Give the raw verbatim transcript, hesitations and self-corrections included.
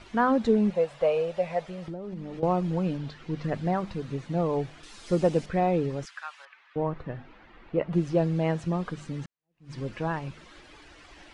Now during this day there had been blowing a warm wind which had melted the snow, so that the prairie was covered with water, yet this young man's moccasins and leggings were dry.